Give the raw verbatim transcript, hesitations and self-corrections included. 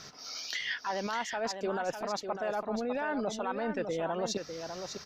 Además, sabes Además, que una vez formas parte de la comunidad, no solamente te llegarán los